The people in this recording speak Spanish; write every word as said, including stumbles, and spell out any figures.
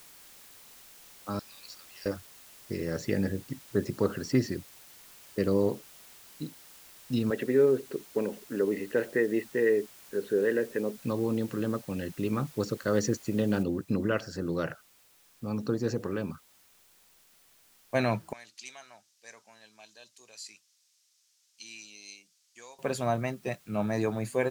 Ah, no sabía que hacían ese ti- ese tipo de ejercicio. Pero, y, y Machu Picchu, estu- bueno, lo visitaste, viste la ciudadela, este, no, no hubo ni un problema con el clima, puesto que a veces tienden a nub- nublarse ese lugar. No, no tuviste ese problema. Bueno, con el clima no, pero con el mal de altura sí. Y yo personalmente no me dio muy fuerte.